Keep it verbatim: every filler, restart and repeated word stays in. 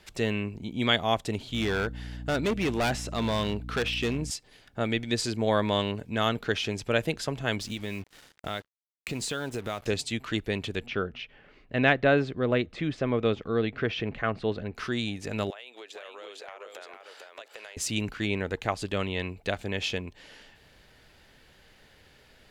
Often, you might often hear, uh, maybe less among Christians, uh, maybe this is more among non-Christians, but I think sometimes even uh, concerns about this do creep into the church. And that does relate to some of those early Christian councils and creeds and the language that arose out of them, like the Nicene Creed or the Chalcedonian definition.